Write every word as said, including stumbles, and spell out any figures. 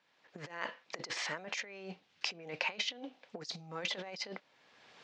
that the defamatory communication was motivated